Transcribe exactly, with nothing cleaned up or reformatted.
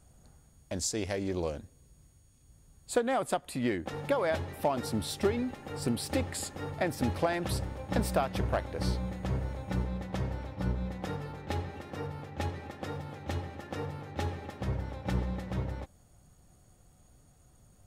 and see how you learn. So now it's up to you. Go out, find some string, some sticks and some clamps and start your practice.